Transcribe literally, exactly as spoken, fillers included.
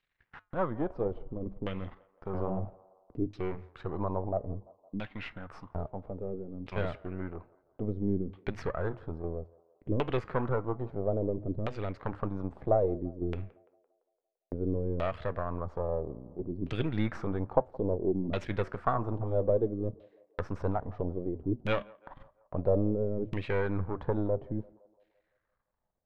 Ja, wie geht's euch, meine Freunde der Sonne? Geht so. Ich habe immer noch Nacken. Nackenschmerzen. Ja. Vom Phantasialand. Ja, ich bin müde. Du bist müde. Ich bin zu alt für sowas. Ich glaube, das kommt halt wirklich, wir waren ja beim Phantasialand, es kommt von diesem Fly, diese, diese neue Achterbahn, was da, wo du so drin liegst und den Kopf so nach oben. Als wir das gefahren sind, haben wir ja beide gesagt, dass uns der Nacken schon so weh tut. Ja. Und dann äh, habe ich mich ja in Hotel Latif